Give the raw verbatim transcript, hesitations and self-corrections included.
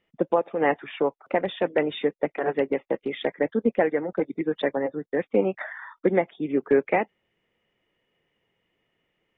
A patronátusok kevesebben is jöttek el az egyeztetésekre. Tudni kell, hogy a Munkaügyi Bizottságban ez úgy történik, hogy meghívjuk őket,